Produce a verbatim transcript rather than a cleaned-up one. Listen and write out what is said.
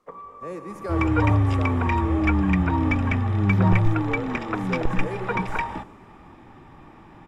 Hey, these guys are on Joshua says, hey,